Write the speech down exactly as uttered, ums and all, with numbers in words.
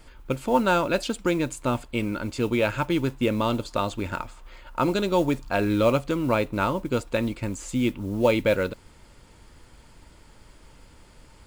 But for now, let's just bring that stuff in until we are happy with the amount of stars we have. I'm gonna go with a lot of them right now, because then you can see it way better.